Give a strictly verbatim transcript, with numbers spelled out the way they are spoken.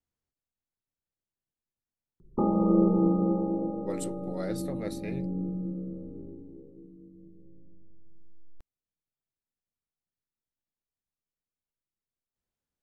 Por supuesto que sí.